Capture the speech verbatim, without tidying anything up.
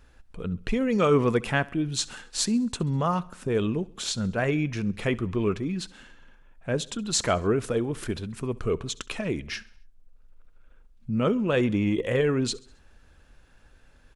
and peering over the captives seemed to mark their looks and age and capabilities, as to discover if they were fitted for the purposed cage. No lady e'er is